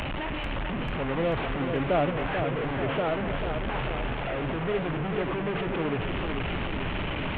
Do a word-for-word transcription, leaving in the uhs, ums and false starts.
por lo menos intentar, intentar, intentar, intentar, entender un poquitito cómo se sobre